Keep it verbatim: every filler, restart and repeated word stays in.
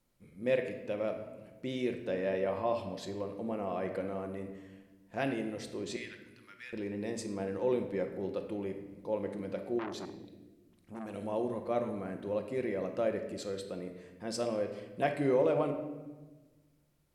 merkittävä piirtäjä ja hahmo silloin omana aikanaan, niin hän innostui siitä, kun tämä Berliinin ensimmäinen olympiakulta tuli kolmekymmentäkuusi nimenomaan Urho Karhumäen tuolla Kirjalla taidekisoista, niin hän sanoi, että näkyy olevan